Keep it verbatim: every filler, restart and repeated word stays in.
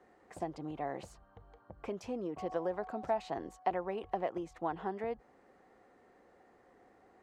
centimeters. Continue to deliver compressions at a rate of at least one hundred